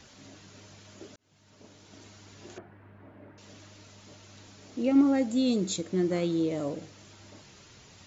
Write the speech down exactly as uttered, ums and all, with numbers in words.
Я младенчик надоел.